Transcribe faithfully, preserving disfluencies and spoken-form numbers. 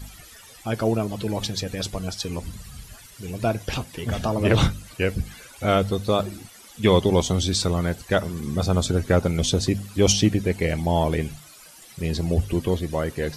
aika unelmatuloksen sieltä Espanjasta silloin. Milloin tää nyt pelattiinkaan talvella. Jep. Ää, tota, joo, tulos on siis sellainen, että kä- mä sanoisin, että käytännössä sit, jos City tekee maalin, niin se muuttuu tosi vaikeaksi